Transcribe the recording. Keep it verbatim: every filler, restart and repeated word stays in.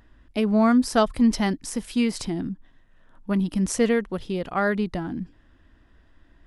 A warm self-content suffused him when he considered what he had already done.